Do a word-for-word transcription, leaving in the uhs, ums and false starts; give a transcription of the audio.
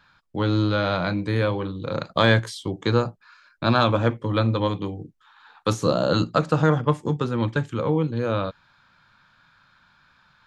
والأندية والأياكس وكده. أنا بحب هولندا برضو، بس أكتر حاجة بحبها في أوروبا زي ما قلت لك في الأول هي